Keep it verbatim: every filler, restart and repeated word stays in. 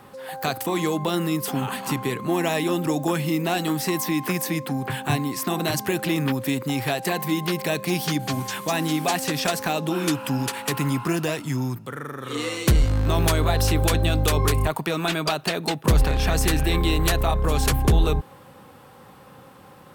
Как твой ёбаный цун. Теперь мой район другой, и на нем все цветы цветут. Они снова нас проклянут, ведь не хотят видеть, как их ебут. Ваня и Вася сейчас колдуют тут, это не продают. Но мой вайб сегодня добрый. Я купил маме Bottega просто. Сейчас есть деньги, нет вопросов. Улыб